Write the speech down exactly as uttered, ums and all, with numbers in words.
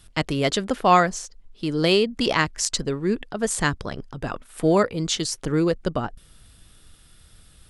At the edge of the forest, he laid the axe to the root of a sapling about four inches through at the butt.